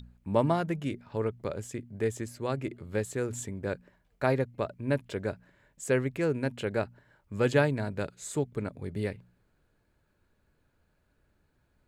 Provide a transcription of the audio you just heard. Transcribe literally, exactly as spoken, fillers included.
ꯃꯃꯥꯗꯒꯤ ꯍꯧꯔꯛꯄ ꯑꯁꯤ ꯗꯦꯁꯤꯁ꯭ꯋꯥꯒꯤ ꯚꯦꯁꯦꯜꯁꯤꯡꯗ ꯀꯥꯏꯔꯛꯄ ꯅꯠꯇ꯭ꯔꯒ ꯁꯔꯚꯤꯀꯦꯜ ꯅꯠꯇ꯭ꯔꯒ ꯚꯥꯖꯥꯏꯅꯥꯗ ꯁꯣꯛꯄꯅ ꯑꯣꯏꯕ ꯌꯥꯏ꯫